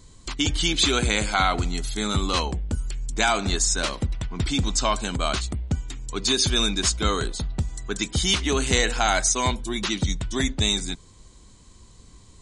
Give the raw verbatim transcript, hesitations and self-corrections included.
He keeps your head high when you're feeling low, doubting yourself, when people talking about you, or just feeling discouraged. But to keep your head high, Psalm three gives you three things that